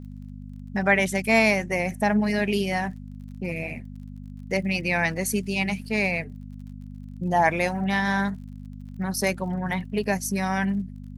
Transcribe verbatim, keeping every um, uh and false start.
Me parece que debe estar muy dolida, que definitivamente sí tienes que darle una, no sé, como una explicación